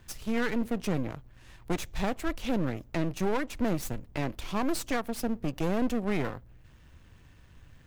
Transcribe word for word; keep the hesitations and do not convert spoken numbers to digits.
here in Virginia, which Patrick Henry and George Mason and Thomas Jefferson began to rear,